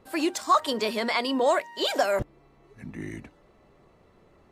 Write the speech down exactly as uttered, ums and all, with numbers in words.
for you talking to him anymore either. Indeed.